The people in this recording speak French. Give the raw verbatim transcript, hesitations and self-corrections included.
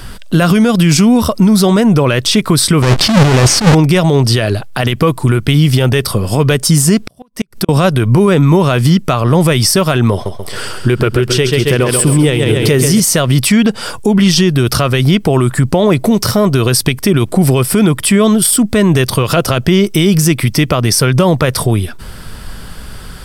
La rumeur du jour nous emmène dans la Tchécoslovaquie de la Seconde Guerre mondiale, à l'époque où le pays vient d'être rebaptisé protectorat de Bohême-Moravie par l'envahisseur allemand. Le peuple tchèque est alors soumis à une quasi-servitude, obligé de travailler pour l'occupant et contraint de respecter le couvre-feu nocturne sous peine d'être rattrapé et exécuté par des soldats en patrouille.